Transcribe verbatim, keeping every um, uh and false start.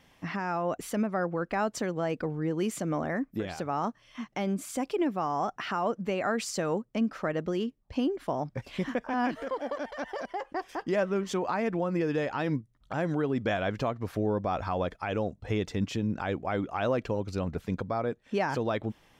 how some of our workouts are like really similar, first yeah. of all. And second of all, how they are so incredibly painful. uh, yeah. So I had one the other day. I'm I'm really bad. I've talked before about how like I don't pay attention. I I, I like tonal because I don't have to think about it. Yeah. So like